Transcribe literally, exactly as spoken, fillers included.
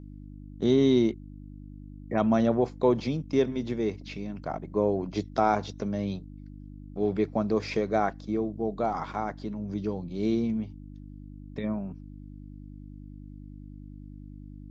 E e amanhã eu vou ficar o dia inteiro me divertindo, cara. Igual de tarde também. Vou ver quando eu chegar aqui, eu vou agarrar aqui num videogame. Tem um,